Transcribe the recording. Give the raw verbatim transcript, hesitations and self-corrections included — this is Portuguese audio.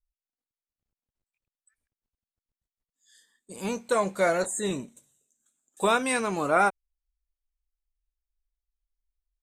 Então, cara, assim, com a minha namorada.